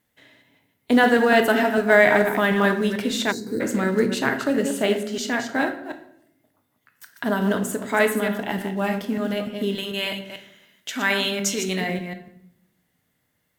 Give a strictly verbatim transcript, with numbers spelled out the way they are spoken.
In other words, I have a very, I find my weakest chakra is my root chakra, the safety chakra. And I'm not surprised, and I'm forever working on it, healing it, trying to, you know,